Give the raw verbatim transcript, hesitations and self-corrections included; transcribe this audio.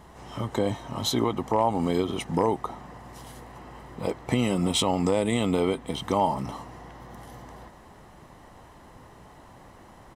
Okay, I see what the problem is. It's broke. That pin that's on that end of it is gone.